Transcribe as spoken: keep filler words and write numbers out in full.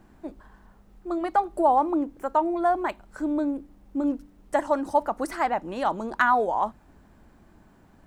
มึงไม่ต้องกลัวว่ามึงจะต้องเริ่มใหม่คือมึงมึงจะทนคบกับผู้ชายแบบนี้หรอมึงเอาเหรอ